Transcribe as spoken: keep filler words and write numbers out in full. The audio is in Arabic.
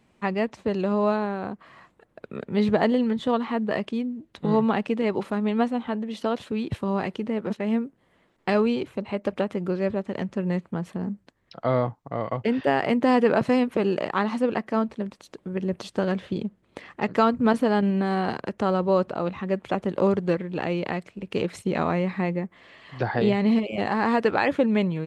حاجات في اللي هو مش بقلل من شغل حد اكيد، امم. وهم اكيد هيبقوا فاهمين. مثلا حد بيشتغل في وي فهو اكيد هيبقى فاهم قوي في الحتة بتاعة الجزئية بتاعة الانترنت مثلا. اه اه اه. انت انت هتبقى فاهم في ال... على حسب الاكونت اللي بتشت... اللي بتشتغل فيه. اكونت مثلا آه، طلبات او الحاجات بتاعة الاوردر لاي اكل كي اف سي او اي حاجة. ده حقيقي. يعني هي... هتبقى عارف المنيو